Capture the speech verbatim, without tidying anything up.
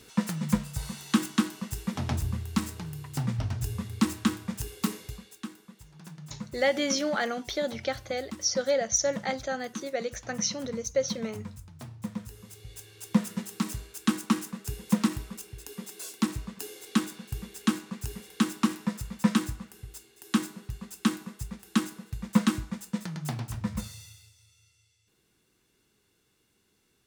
L'adhésion à l'empire du cartel serait la seule alternative à l'extinction de l'espèce humaine.